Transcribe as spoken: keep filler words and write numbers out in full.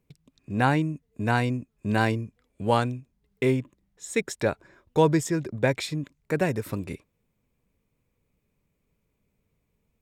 Nine nine nine one eight ꯁꯤꯛꯁꯇ Covishield vaccine ꯀꯗꯥꯏꯗ ꯐꯪꯒꯦ?